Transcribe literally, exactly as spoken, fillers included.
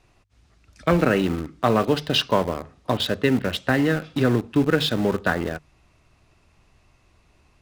El raïm, a l'agost es cova, al setembre es talla i a l'octubre s'amortalla.